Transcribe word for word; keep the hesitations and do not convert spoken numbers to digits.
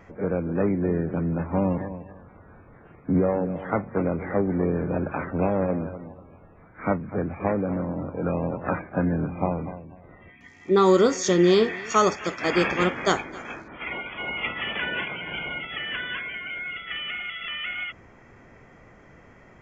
من الليل والنهار يا محول الحول والأحوال حول حالنا إلى أحسن الحال. Navruz және халықтық әдет-ғұрыптар.